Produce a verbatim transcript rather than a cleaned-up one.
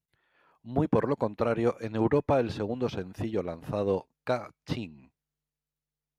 Muy por lo contrario, en Europa el segundo sencillo lanzado, "Ka-Ching!